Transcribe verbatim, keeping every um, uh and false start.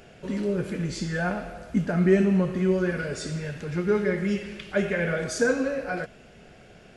Motivo de felicidad y también un motivo de agradecimiento. Yo creo que aquí hay que agradecerle a la